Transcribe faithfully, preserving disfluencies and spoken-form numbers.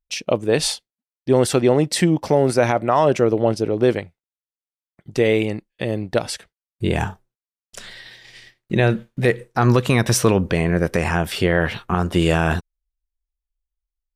of this. The only so the only two clones that have knowledge are the ones that are living, day and, and dusk. Yeah. You know, they, I'm looking at this little banner that they have here on the uh,